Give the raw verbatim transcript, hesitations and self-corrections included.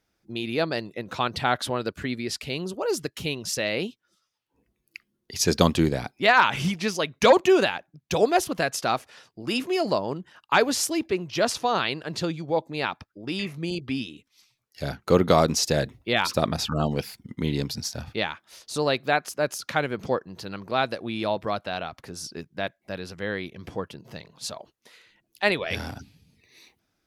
medium and, and contacts one of the previous kings. What does the king say? He says, don't do that. Yeah, he just like, don't do that. Don't mess with that stuff. Leave me alone. I was sleeping just fine until you woke me up. Leave me be. Yeah, go to God instead. Yeah. Stop messing around with mediums and stuff. Yeah. So like that's that's kind of important, and I'm glad that we all brought that up because that that is a very important thing. So anyway. Yeah.